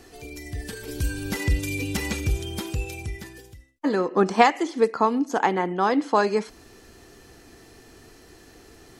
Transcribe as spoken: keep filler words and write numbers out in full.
Hallo und herzlich willkommen zu einer neuen Folge